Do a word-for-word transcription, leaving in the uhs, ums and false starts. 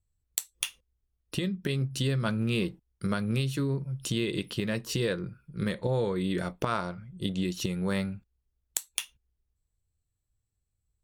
Tin piny tye ma ngic ma ngico tye i kine acel me o i apar i dye ceng weng.